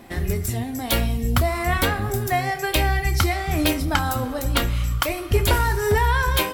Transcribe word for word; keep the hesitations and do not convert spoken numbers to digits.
I'm determined that I'm never gonna change my way. Thinking about